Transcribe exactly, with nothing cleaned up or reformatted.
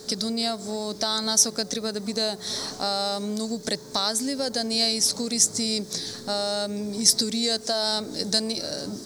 Македонија во таа насока треба да биде а, многу предпазлива, да не ја искористи а, историјата, да не,